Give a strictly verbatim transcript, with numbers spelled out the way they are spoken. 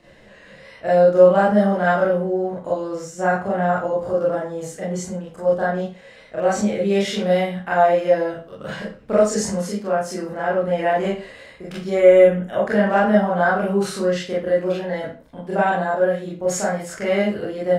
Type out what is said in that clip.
do vládneho návrhu o zákona o obchodovaní s emisnými kvótami vlastne riešime aj procesnú situáciu v Národnej rade, kde okrem vládneho návrhu sú ešte predložené dva návrhy poslanecké, jeden